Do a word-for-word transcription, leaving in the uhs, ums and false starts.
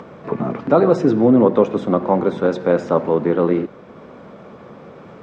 po narodu. Da li vas je zbunilo to što su na kongresu S P S-a aplaudirali